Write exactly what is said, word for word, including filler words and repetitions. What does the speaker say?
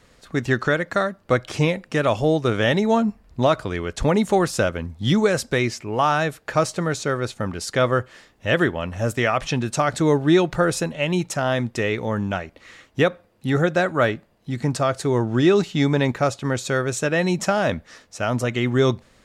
with your credit card, but can't get a hold of anyone? Luckily, with twenty-four seven U S-based live customer service from Discover, everyone has the option to talk to a real person anytime, day or night. Yep, you heard that right. You can talk to a real human in customer service at any time. Sounds like a real